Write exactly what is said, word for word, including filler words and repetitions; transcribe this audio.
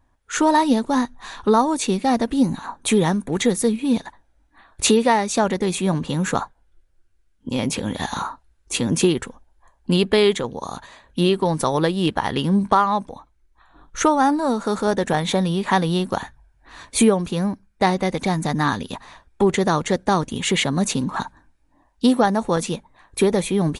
说来也怪，老乞丐的病啊，居然不治自愈了。乞丐笑着对徐永平说：“年轻人啊，请记住，你背着我一共走了一百零八步。”说完乐呵呵地转身离开了医馆。徐永平呆呆地站在那里，不知道这到底是什么情况。医馆的伙计觉得徐永平